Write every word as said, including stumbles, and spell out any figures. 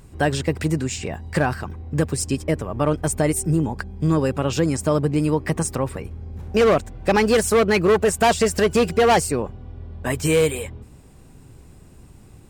Так же, как предыдущая, крахом. Допустить этого барон Астарец не мог. Новое поражение стало бы для него катастрофой. «Милорд, командир сводной группы, старший стратег Пеласио!» «Потери!»